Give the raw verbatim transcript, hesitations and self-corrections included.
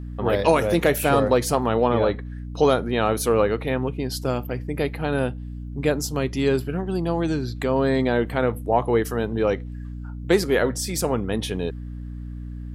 I'm right, like, oh, I right, think I found sure. like something I want to yeah. like pull that. You know, I was sort of like, okay, I'm looking at stuff. I think I kind of I'm getting some ideas, but I don't really know where this is going. I would kind of walk away from it and be like, basically, I would see someone mention it.